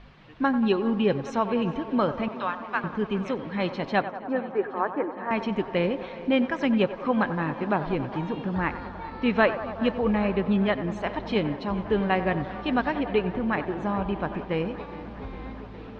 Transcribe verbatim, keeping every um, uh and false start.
mang nhiều ưu điểm so với hình thức mở thanh toán bằng thư tín dụng hay trả chậm, nhưng việc khó triển khai trên thực tế nên các doanh nghiệp không mặn mà với bảo hiểm tín dụng thương mại. Tuy vậy, nghiệp vụ này được nhìn nhận sẽ phát triển trong tương lai gần khi mà các hiệp định thương mại tự do đi vào thực tế.